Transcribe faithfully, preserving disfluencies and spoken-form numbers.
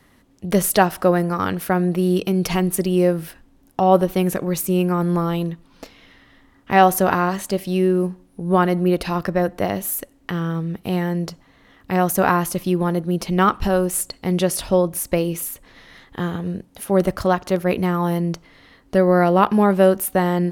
the stuff going on, from the intensity of all the things that we're seeing online. I also asked if you wanted me to talk about this, um, and I also asked if you wanted me to not post and just hold space um, for the collective right now, and there were a lot more votes than